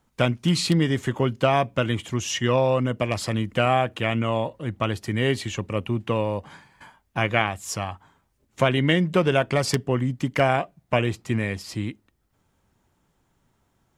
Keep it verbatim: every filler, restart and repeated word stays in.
tantissime difficoltà per l'istruzione, per la sanità che hanno i palestinesi, soprattutto a Gaza. Fallimento della classe politica palestinese.